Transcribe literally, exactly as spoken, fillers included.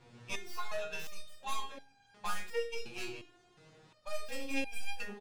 inside of this clothing by taking heed. By taking heed